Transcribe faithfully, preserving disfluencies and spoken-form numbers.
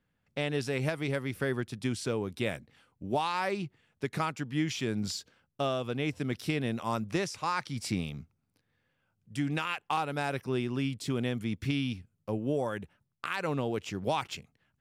and is a heavy, heavy favorite to do so again. Why the contributions of a Nathan MacKinnon on this hockey team do not automatically lead to an M V P award, I don't know what you're watching.